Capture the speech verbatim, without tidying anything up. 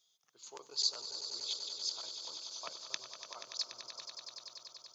before the sun had reached its high point five hundred miles.